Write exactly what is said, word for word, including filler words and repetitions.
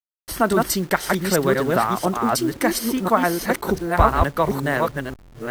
Nad wyt ti'n gallu clywed yn dda, ond wyt ti'n gallu gweld y cwpa yn y gornel.